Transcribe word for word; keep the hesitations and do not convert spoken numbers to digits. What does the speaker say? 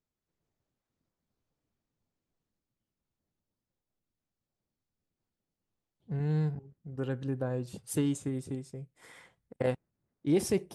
Hum, durabilidade. Sei, sei, sei, sei. É. Esse aqui